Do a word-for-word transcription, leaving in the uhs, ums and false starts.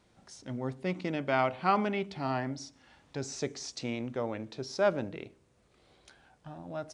And we're thinking about how many times does sixteen go into seventy. Uh, let's